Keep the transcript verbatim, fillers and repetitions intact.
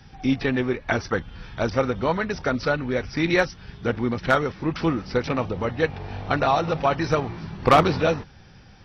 each and every aspect. As far as the government is concerned, we are serious that we must have a fruitful session of the budget, and all the parties have promised us